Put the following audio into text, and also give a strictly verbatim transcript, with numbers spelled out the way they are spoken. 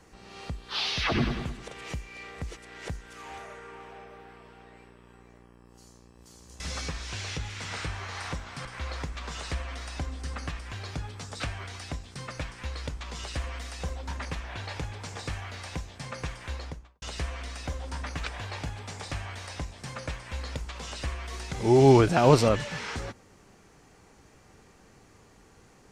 Ooh, that was a